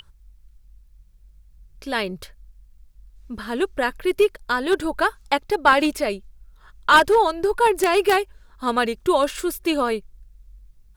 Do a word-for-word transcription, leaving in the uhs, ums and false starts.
Client, ভালো প্রাকৃতিক আলো ঢোকা একটা বাড়ি চাই। আধো অন্ধকার জায়গায় আমার একটু অস্বস্তি হয়।